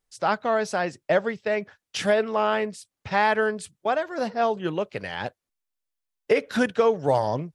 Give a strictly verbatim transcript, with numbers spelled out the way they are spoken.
Stock R S Is, everything, trend lines, patterns, whatever the hell you're looking at, it could go wrong